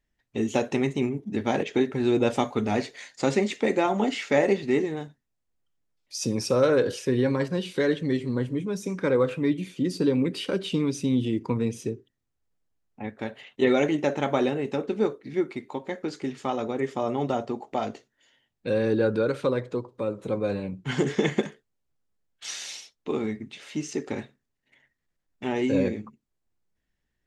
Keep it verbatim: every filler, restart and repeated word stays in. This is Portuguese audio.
Ele tá, também tem mu- várias coisas pra resolver da faculdade. Só se a gente pegar umas férias dele, né? Sim, só acho que seria mais nas férias mesmo, mas mesmo assim, cara, eu acho meio difícil, ele é muito chatinho, assim, de convencer. Aí, cara, e agora que ele tá trabalhando, então, tu viu, viu que qualquer coisa que ele fala agora, ele fala, não dá, tô ocupado. É, ele adora falar que tô ocupado trabalhando. Pô, é difícil, cara. É, Aí.